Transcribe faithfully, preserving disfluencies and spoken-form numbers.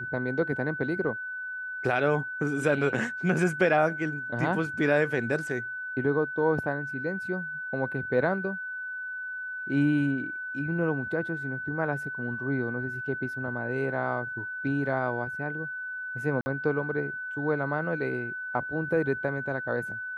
Están viendo que están en peligro. Claro, o sea, no, Y, no se esperaban que el tipo ajá, supiera defenderse. y luego todos están en silencio, como que esperando. Y, y uno de los muchachos, si no estoy mal, hace como un ruido. No sé si es que pisa una madera, o suspira o hace algo. En ese momento el hombre sube la mano y le apunta directamente a la cabeza.